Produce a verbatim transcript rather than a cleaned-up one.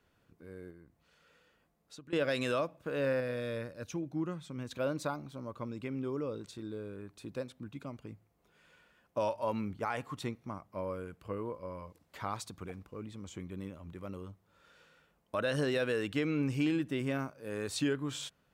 Øh, så blev jeg ringet op af, af to gutter, som havde skrevet en sang, som var kommet igennem nåleøjet til, øh, til Dansk Melodi Grand Prix. Og om jeg kunne tænke mig at prøve at kaste på den, prøve ligesom at synge den ind, om det var noget. Og der havde jeg været igennem hele det her øh, cirkus.